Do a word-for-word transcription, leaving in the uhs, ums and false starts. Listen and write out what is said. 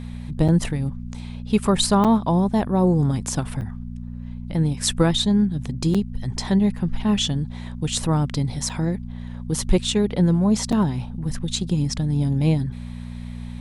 been through, he foresaw all that Raoul might suffer, and the expression of the deep and tender compassion which throbbed in his heart was pictured in the moist eye with which he gazed on the young man.